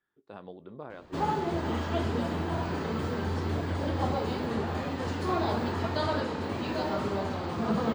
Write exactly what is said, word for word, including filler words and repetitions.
det här med Odenberg.